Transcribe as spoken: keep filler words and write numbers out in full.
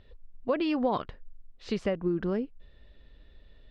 "What do you want?" she said rudely.